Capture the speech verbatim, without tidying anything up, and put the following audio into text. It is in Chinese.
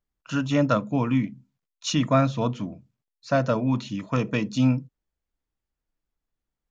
之间的过滤器官所阻，塞的物体会被经